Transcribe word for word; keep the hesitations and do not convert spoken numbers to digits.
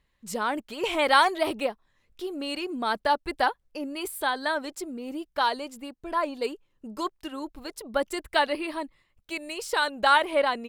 ਜਾਣ ਕੇ ਹੈਰਾਨ ਰਹਿ ਗਿਆ ਕੀ ਮੇਰੇ ਮਾਤਾ ਪਿਤਾ ਇੰਨੇ ਸਾਲਾਂ ਵਿੱਚ ਮੇਰੀ ਕਾਲਜ ਦੀ ਪੜ੍ਹਾਈ ਲਈ ਗੁਪਤ ਰੂਪ ਵਿੱਚ ਬੱਚਤ ਕਰ ਰਹੇ ਹਨ। ਕਿੰਨੀ ਸ਼ਾਨਦਾਰ ਹੈਰਾਨੀ!